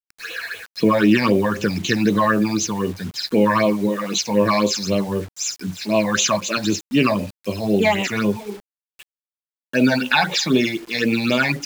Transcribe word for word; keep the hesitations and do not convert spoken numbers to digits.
So I, yeah, I worked in kindergartens, I worked at storehouse, storehouses, I worked in flower shops. I just, you know, the whole yeah. drill. And then actually in nineteen